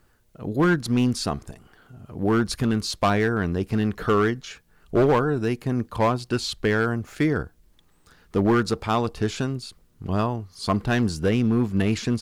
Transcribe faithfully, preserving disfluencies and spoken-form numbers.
Uh, words mean something. Uh, words can inspire and they can encourage, or they can cause despair and fear. The words of politicians, well, sometimes they move nations